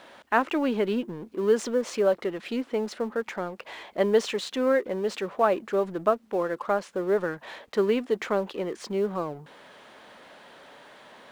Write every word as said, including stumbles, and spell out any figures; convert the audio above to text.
After we had eaten, Elizabeth selected a few things from her trunk, and Mister Stewart and Mister White drove the buckboard across the river to leave the trunk in its new home.